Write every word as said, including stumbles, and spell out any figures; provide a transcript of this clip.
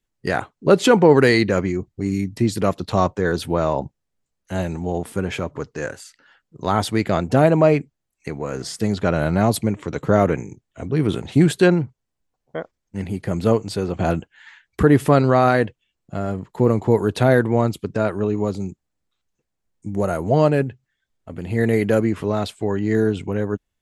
Yeah, let's jump over to A E W. We teased it off the top there as well, and we'll finish up with this. Last week on Dynamite, it was Sting's got an announcement for the crowd, and I believe it was in Houston. Yeah. And he comes out and says, I've had a pretty fun ride, uh, quote unquote, retired once, but that really wasn't what I wanted. I've been here in A E W for the last four years, whatever